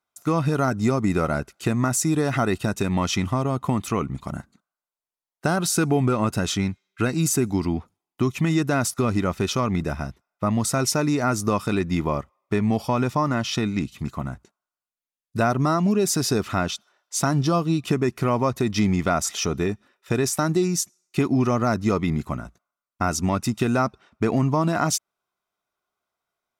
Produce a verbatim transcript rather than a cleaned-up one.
دستگاه ردیابی دارد که مسیر حرکت ماشین‌ها را کنترل می‌کند. در سه بمب آتشین، رئیس گروه دکمه دستگاهی را فشار می‌دهد و مسلسلی از داخل دیوار به مخالفانش شلیک می‌کند. در مأمور سه صفر هشت، سنجاقی که به کراوات جیمی وصل شده، فرستنده است که او را ردیابی می‌کند. از ماتیک لب به عنوان اصل